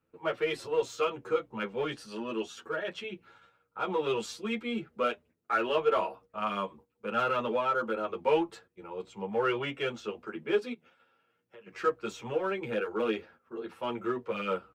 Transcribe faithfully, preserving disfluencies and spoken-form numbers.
My face is a little sun-cooked. My voice is a little scratchy. I'm a little sleepy, but I love it all. Um, been out on the water, been on the boat. You know, it's Memorial Weekend, so pretty busy. Had a trip this morning. Had a really, really fun group of